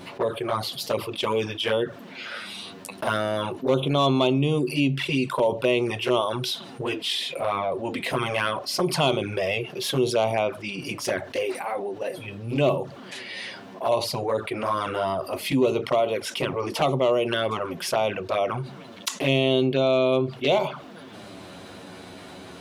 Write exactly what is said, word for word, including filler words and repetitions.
working on some stuff with Joey the Jerk. Um, working on my new E P called Bang the Drums, which uh, will be coming out sometime in May. As soon as I have the exact date, I will let you know. Also working on uh, a few other projects. Can't really talk about right now, but I'm excited about them. And uh, yeah.